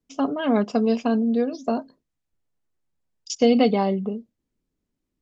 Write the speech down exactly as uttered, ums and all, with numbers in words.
İnsanlar var tabii efendim diyoruz da şey de geldi.